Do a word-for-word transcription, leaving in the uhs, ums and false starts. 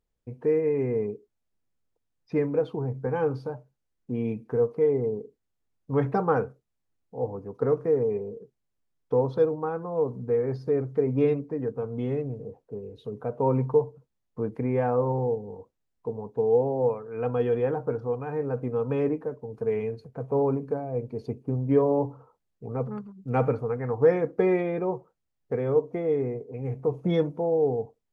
Gente siembra sus esperanzas y creo que no está mal. Ojo, yo creo que todo ser humano debe ser creyente, yo también, este, soy católico, fui criado como todo, la mayoría de las personas en Latinoamérica con creencias católicas, en que existe un Dios, una, Ujú. una persona que nos ve, pero creo que en estos tiempos